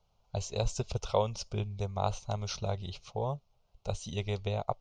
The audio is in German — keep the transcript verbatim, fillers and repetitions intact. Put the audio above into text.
Als erste vertrauensbildende Maßnahme schlage ich vor, dass Sie Ihr Gewehr absetzen.